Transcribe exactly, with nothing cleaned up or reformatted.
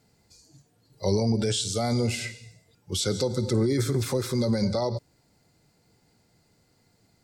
Ao longo destes anos, o setor petrolífero foi fundamental